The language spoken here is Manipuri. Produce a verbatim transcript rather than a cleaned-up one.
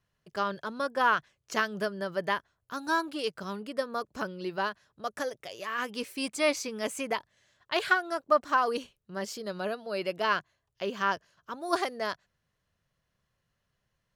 ꯑꯦꯀꯥꯎꯟꯠ ꯑꯃꯒ ꯆꯥꯡꯗꯝꯅꯕꯗ ꯑꯉꯥꯡꯒꯤ ꯑꯦꯀꯥꯎꯟꯠꯀꯤꯗꯃꯛ ꯐꯪꯂꯤꯕ ꯃꯈꯜ ꯀꯌꯥꯒꯤ ꯐꯤꯆꯔꯁꯤꯡ ꯑꯁꯤꯗ ꯑꯩꯍꯥꯛ ꯉꯛꯄ ꯐꯥꯎꯏ ꯫ ꯃꯁꯤꯅ ꯃꯔꯝ ꯑꯣꯏꯔꯒ ꯑꯩꯍꯥꯛ ꯑꯃꯨꯛ ꯍꯟꯅ